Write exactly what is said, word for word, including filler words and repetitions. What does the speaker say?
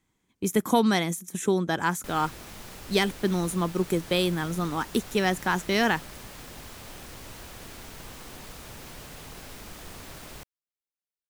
hvis det kommer en situasjon der jeg skal hjelpe noen som har brukket bein eller sånn, og jeg ikke vet hva jeg skal gjøre.